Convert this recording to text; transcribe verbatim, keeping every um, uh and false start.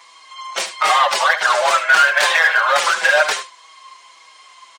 Uh, Breaker one nine, this here's a rubber duck.